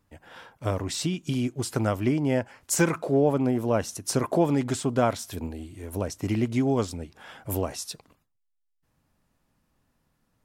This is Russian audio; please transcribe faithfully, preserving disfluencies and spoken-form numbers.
Руси и установление церковной власти, церковной государственной власти, религиозной власти.